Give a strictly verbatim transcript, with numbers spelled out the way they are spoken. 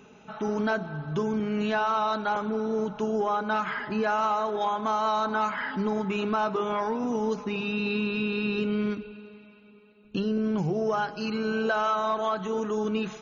الدنيا نموت ونحيا وما نحن بمبعوثين إن هو إلا رجل